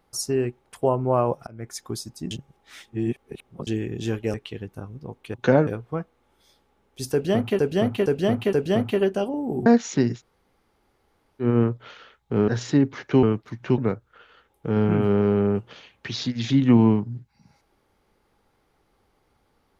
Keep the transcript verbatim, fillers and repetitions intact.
passé trois mois à Mexico City et j'ai j'ai regardé Querétaro. Donc, euh, ouais. Puis c'était bien, c'était bien, c'était bien, c'était bien Querétaro. Ouais, c'est euh, euh, assez plutôt, plutôt. Euh, hmm. Puis c'est une ville où